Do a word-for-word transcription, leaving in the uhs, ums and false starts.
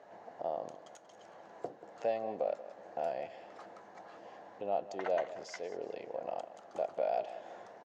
um, thing, but I did not do that because they really were not that bad.